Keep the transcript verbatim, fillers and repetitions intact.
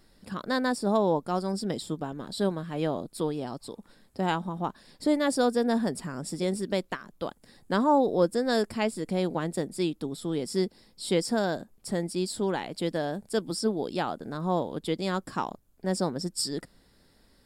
好，那那时候我高中是美术班嘛，所以我们还有作业要做，对，还要画画，所以那时候真的很长时间是被打断。然后我真的开始可以完整自己读书，也是学测成绩出来，觉得这不是我要的，然后我决定要考，那时候我们是指